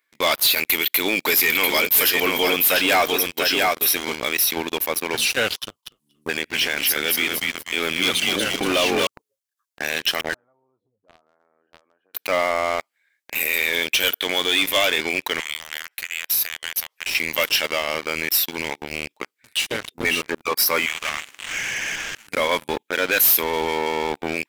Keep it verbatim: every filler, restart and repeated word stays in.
pazzi, anche perché comunque se no facevo il volontariato, volontariato se avessi voluto fare solo certo. beneficenza, capito? Io il mio sul lavoro eh, c'è una certa eh, un certo modo di fare, comunque non è neanche di essere preso in faccia da, da nessuno, comunque certo. Quello che lo sto aiutando, però vabbè, per adesso comunque